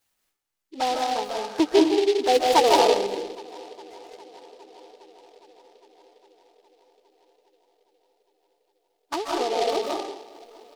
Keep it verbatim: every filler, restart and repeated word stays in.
날카로운 날카로운